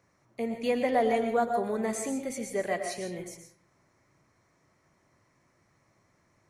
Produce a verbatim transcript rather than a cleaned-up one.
Entiende la lengua como una síntesis de reacciones.